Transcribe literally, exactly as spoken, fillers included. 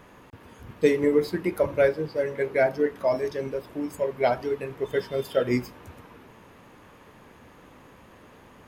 The university comprises the undergraduate college and the School for Graduate and Professional Studies.